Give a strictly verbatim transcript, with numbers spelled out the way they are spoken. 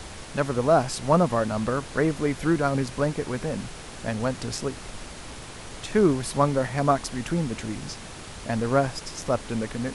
Nevertheless, one of our number bravely threw down his blanket within, and went to sleep. Two swung their hammocks between the trees, and the rest slept in the canoe.